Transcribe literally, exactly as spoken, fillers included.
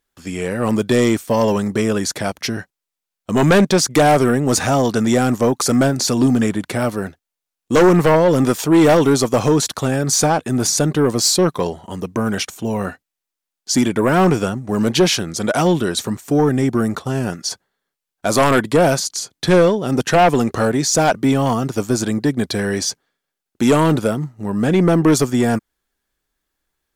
the air on the day following Bailey's capture. A momentous gathering was held in the Anvok's immense illuminated cavern. Lowenval and the three elders of the host clan sat in the center of a circle on the burnished floor. Seated around them were magicians and elders from four neighboring clans. As honored guests, Till and the traveling party sat beyond the visiting dignitaries. Beyond them were many members of the Anvok.